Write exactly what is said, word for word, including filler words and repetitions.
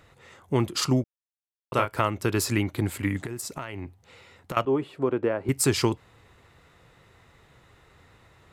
und schlug die Vorderkante des linken Flügels ein. Dadurch wurde der Hitzeschutz